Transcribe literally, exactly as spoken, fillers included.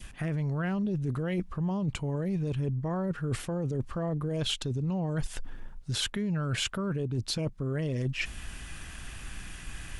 Having rounded the great promontory that had barred her further progress to the north, the schooner skirted its upper edge.